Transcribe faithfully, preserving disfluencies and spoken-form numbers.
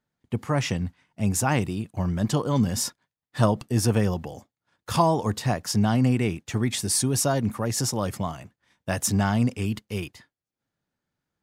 depression, anxiety, or mental illness, help is available. Call or text nine eight eight to reach the Suicide and Crisis Lifeline. That's nine eight eight.